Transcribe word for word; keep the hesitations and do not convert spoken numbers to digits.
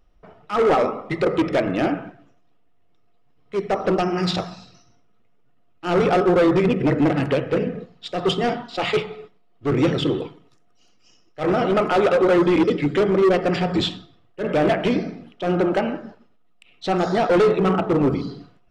awal diterbitkannya kitab tentang nasab Ali Al-Uraidi ini benar-benar ada dan statusnya sahih dzurriyyah Rasulullah. Karena Imam Ali Al-Uraidi ini juga meriwayatkan hadis dan banyak dicantumkan sanadnya oleh Imam At-Tirmidzi.